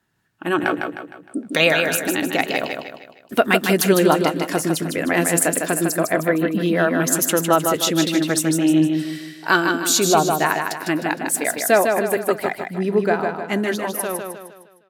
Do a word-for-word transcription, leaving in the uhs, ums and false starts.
I don't know, bear is going to get you. But my kids really loved it. The cousins were really, as I said, the cousins go every year. My sister loves it. She went to University of Maine. Um, she loves that kind of atmosphere. So I was like, okay, we will go. And there's also